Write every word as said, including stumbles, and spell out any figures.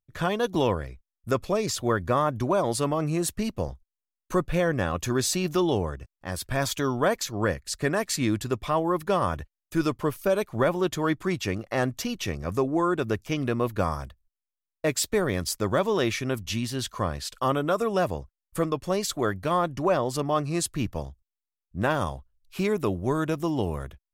Shekinah glory, the place where God dwells among His people. Prepare now to receive the Lord as Pastor Rex Ricks connects you to the power of God through the prophetic revelatory preaching and teaching of the Word of the Kingdom of God. Experience the revelation of Jesus Christ on another level from the place where God dwells among His people. Now, hear the word of the Lord.